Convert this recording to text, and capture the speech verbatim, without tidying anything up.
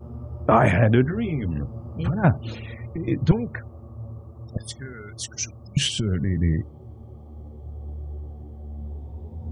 I had a dream. Et voilà. Et donc, est-ce que, est-ce que je pousse les, les